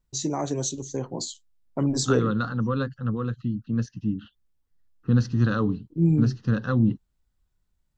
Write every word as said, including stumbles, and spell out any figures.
الممثلين العشرة يمثلوا في تاريخ مصر. أنا بالنسبة ايوه، لي. لا انا بقول لك انا بقول لك في في ناس كتير، في ناس كتير قوي، في ناس امم كتير قوي.